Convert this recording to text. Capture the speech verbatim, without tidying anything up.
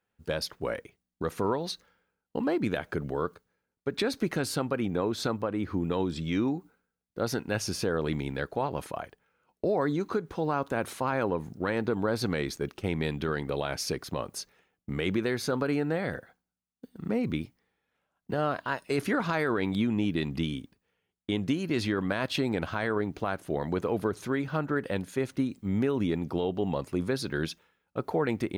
best way. Referrals? Well, maybe that could work. But just because somebody knows somebody who knows you doesn't necessarily mean they're qualified. Or you could pull out that file of random resumes that came in during the last six months. Maybe there's somebody in there. Maybe. Now, I, if you're hiring, you need Indeed. Indeed is your matching and hiring platform with over three hundred fifty million global monthly visitors, according to